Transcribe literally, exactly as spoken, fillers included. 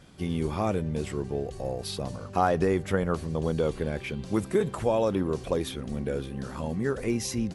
making you hot and miserable all summer. Hi, Dave Trainer from the Window Connection. With good quality replacement windows in your home, your A C